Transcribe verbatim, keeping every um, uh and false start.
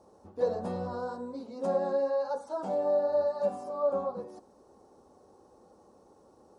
دل من میگیره از همه سراغت